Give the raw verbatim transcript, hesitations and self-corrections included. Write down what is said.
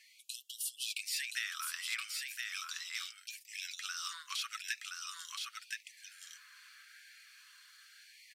Og så var det den plade, og så var det den.